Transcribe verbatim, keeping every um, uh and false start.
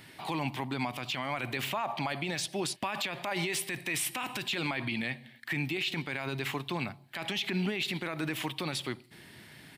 acolo în problema ta cea mai mare. De fapt, mai bine spus, pacea ta este testată cel mai bine când ești în perioadă de furtună. Că atunci când nu ești în perioadă de furtună, spui,